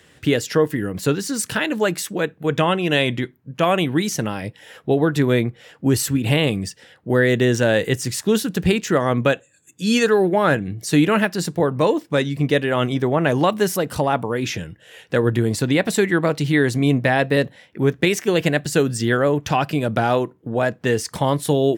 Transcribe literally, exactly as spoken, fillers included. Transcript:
P S Trophy Room. So this is kind of like what, what Donnie and I do, Donnie Reese and I, what we're doing with Sweet Hangs, where it is a, it's exclusive to Patreon, but either one. So you don't have to support both, but you can get it on either one. I love this like collaboration that we're doing. So the episode you're about to hear is me and Badbit with basically like an episode zero talking about what this console